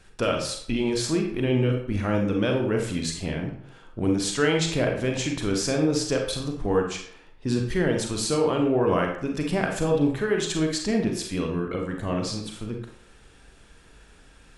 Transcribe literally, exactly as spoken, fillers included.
Thus, being asleep in a nook behind the metal refuse can, when the strange cat ventured to ascend the steps of the porch, his appearance was so unwarlike that the cat felt encouraged to extend its field of reconnaissance for the